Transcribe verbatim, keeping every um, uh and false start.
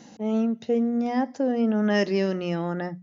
È impegnato in una riunione.